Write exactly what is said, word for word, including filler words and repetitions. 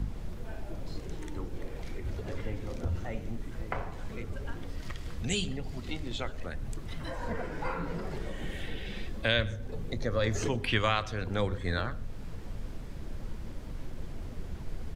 Dat betekent dat dat hij nee, nog moet in de zak blijven. Uh, ik heb wel even een slokje water nodig hierna.